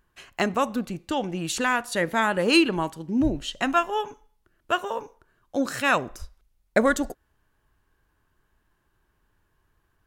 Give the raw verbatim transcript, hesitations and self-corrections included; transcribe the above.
En wat doet die Tom? Die slaat zijn vader helemaal tot moes. En waarom? Waarom? Om geld. Er wordt ook